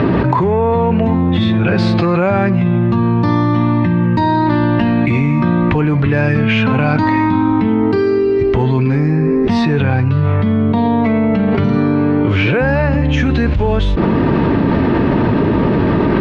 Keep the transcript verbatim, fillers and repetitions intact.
в комусь ресторані і полюбляєш раки, полуниці ранні. Вже чути пост